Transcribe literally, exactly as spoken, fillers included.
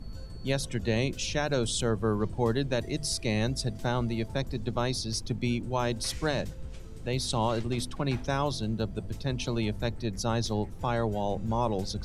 Yesterday, Shadow Server reported that its scans had found the affected devices to be widespread. They saw at least twenty thousand of the potentially affected Zyxel firewall models